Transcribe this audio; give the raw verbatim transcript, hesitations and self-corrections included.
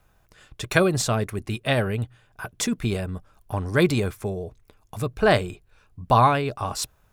to coincide with the airing at two p m on Radio four of a play by us.